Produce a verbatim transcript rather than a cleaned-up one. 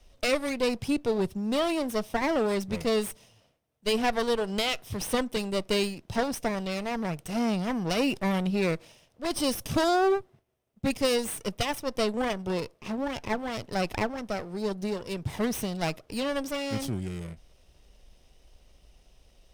everyday people with millions of followers because they have a little knack for something that they post on there. And I'm like, dang, I'm late on here, which is cool because if that's what they want, but I want, I want, like, I want that real deal in person. Like, you know what I'm saying? Me too, yeah, yeah.